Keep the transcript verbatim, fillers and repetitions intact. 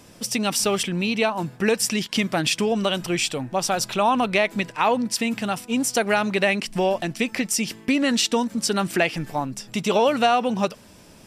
Posting auf Social Media und plötzlich kommt ein Sturm der Entrüstung. Was als kleiner Gag mit Augenzwinkern auf Instagram gedenkt war, entwickelt sich binnen Stunden zu einem Flächenbrand. Die Tirol-Werbung hat